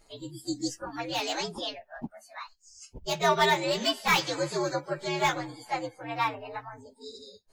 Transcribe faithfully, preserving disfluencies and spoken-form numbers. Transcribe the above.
e gli disco un materiale insieme, poi cose varie. E abbiamo parlato del messaggio, così ho avuto l'opportunità quando c'è stato il funerale della moglie di